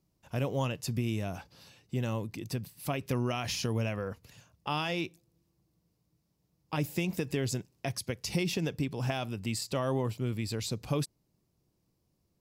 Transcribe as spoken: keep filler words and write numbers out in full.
I don't want it to be, uh, you know, to fight the rush or whatever. I, I think that there's an expectation that people have that these Star Wars movies are supposed